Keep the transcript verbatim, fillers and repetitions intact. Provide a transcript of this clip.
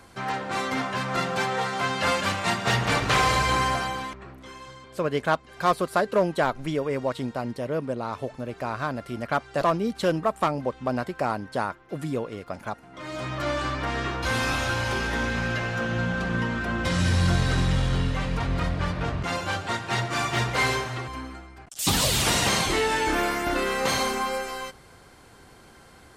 สวัสดีครับข่าวสดสายตรงจาก วี โอ เอ วอชิงตันจะเริ่มเวลา หกนาฬิกาห้านาทีนะครับแต่ตอนนี้เชิญรับฟังบทบรรณาธิการจาก วี โอ เอ ก่อนครับ